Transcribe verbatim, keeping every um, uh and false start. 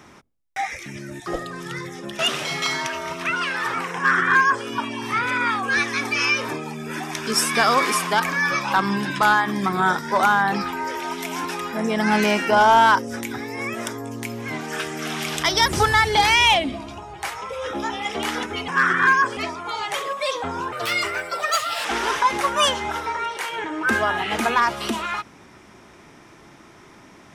Isda o, isda. Tamban, mga kuan. Lagi ng alega. Ayan po nali! Wala na balati.